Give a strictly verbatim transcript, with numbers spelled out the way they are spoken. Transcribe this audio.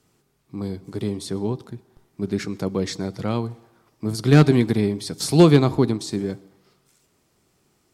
Мы греемся водкой, мы дышим табачной отравой, мы взглядами греемся, в слове находим себя.